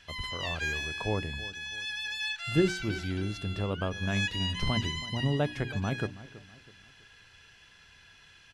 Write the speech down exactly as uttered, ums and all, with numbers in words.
for audio recording. This was used until about nineteen twenty, when electric microphones